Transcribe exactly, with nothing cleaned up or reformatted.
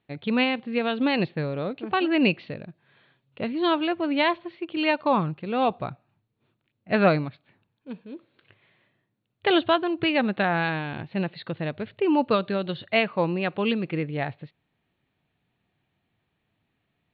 Και είμαι από τις διαβασμένες, θεωρώ, και πάλι δεν ήξερα. Και αρχίζω να βλέπω διάσταση κοιλιακών. Και λέω, όπα, εδώ είμαστε. Mm-hmm. Τέλος πάντων, πήγα μετά σε ένα φυσικοθεραπευτή. Μου είπε ότι όντως έχω μία πολύ μικρή διάσταση.